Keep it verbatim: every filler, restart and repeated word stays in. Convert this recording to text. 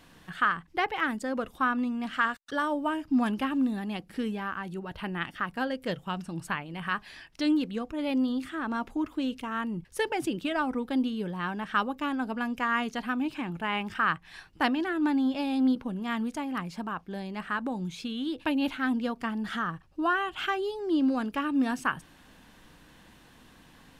ค่ะได้ไปอ่านเจอบทความนึงนะคะเล่าว่ามวลกล้ามเนื้อเนี่ยคือยาอายุวัฒนะค่ะก็เลยเกิดความสงสัยนะคะจึงหยิบยกประเด็นนี้ค่ะมาพูดคุยกันซึ่งเป็นสิ่งที่เรารู้กันดีอยู่แล้วนะคะว่าการออกกำลังกายจะทำให้แข็งแรงค่ะแต่ไม่นานมานี้เองมีผลงานวิจัยหลายฉบับเลยนะคะบ่งชี้ไปในทางเดียวกันค่ะว่าถ้ายิ่งมีมวลกล้ามเนื้อสะ